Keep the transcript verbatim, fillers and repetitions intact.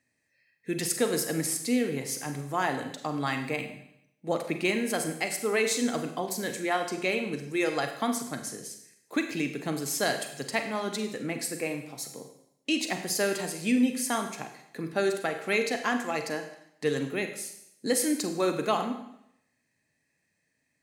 who discovers a mysterious and violent online game. What begins as an exploration of an alternate reality game with real-life consequences quickly becomes a search for the technology that makes the game possible. Each episode has a unique soundtrack composed by creator and writer Dylan Griggs. Listen to Woe Begone